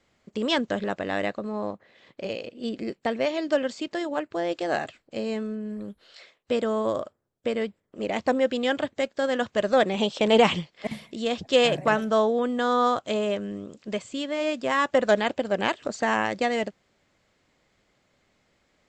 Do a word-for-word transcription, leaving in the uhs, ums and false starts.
Sentimiento es la palabra, como, eh, y l- tal vez el dolorcito igual puede quedar, em, pero, pero mira, esta es mi opinión respecto de los perdones en general, y es A que ver. cuando uno em, decide ya perdonar, perdonar, o sea, ya de verdad